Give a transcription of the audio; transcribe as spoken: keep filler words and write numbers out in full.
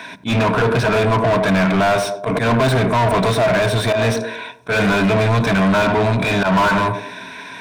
Y no creo que sea lo mismo como tenerlas, porque no puedes subir como fotos a redes sociales, pero no es lo mismo tener un álbum en la mano